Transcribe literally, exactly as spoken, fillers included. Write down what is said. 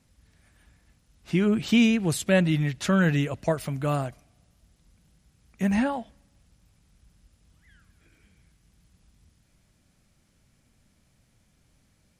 He, he will spend an eternity apart from God in hell.